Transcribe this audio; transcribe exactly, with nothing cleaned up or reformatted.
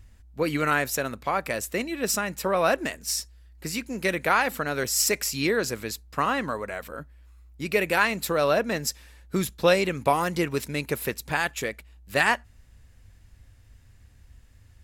what you and I have said on the podcast, they need to sign Terrell Edmunds, because you can get a guy for another six years of his prime or whatever. You get a guy in Terrell Edmunds who's played and bonded with Minkah Fitzpatrick. That